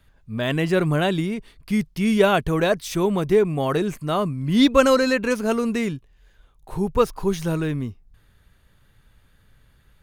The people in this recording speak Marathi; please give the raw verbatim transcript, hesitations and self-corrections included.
मॅनेजर म्हणाली की ती या आठवड्यात शोमध्ये मॉडेल्सना मी बनवलेले ड्रेस घालून देईल. खूपच खुश झालोय मी.